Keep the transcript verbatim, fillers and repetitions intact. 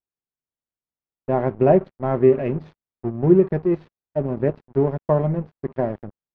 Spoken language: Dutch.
Daaruit blijkt maar weer eens hoe moeilijk het is om een wet door het parlement te krijgen.